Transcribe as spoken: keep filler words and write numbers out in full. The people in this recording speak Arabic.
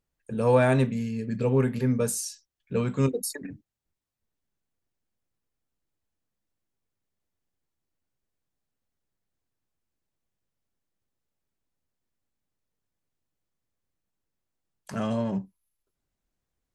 اللي هو يعني بي... بيضربوا رجلين بس، لو يكونوا لابسين. اه.